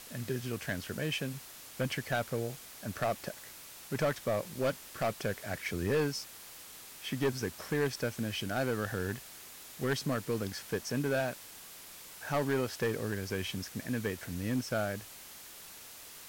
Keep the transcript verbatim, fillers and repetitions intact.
and digital transformation, venture capital, and PropTech. We talked about what PropTech actually is. She gives the clearest definition I've ever heard, where smart buildings fits into that, how real estate organizations can innovate from the inside,